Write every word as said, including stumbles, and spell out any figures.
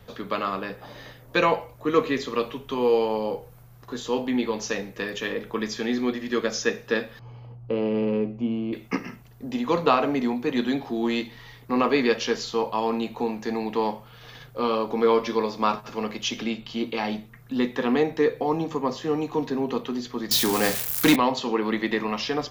più banale, però quello che soprattutto questo hobby mi consente, cioè il collezionismo di videocassette, è di, di ricordarmi di un periodo in cui non avevi accesso a ogni contenuto uh, come oggi con lo smartphone che ci clicchi e hai letteralmente ogni informazione, ogni contenuto a tua disposizione. Prima, non so, volevo rivedere una scena